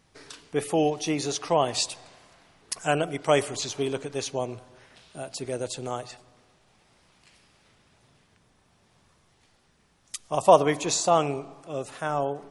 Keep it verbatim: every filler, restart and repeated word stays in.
before Jesus Christ. And let me pray for us as we look at this one uh, together tonight. Our Father, we've just sung of how